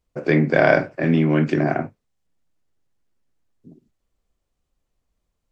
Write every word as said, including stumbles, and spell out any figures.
I think that anyone can have.